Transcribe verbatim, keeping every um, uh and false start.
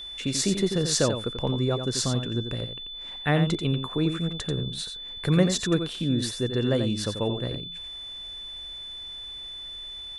she seated herself upon the other side of the bed, and, in quavering tones, commenced to accuse the delays of old age.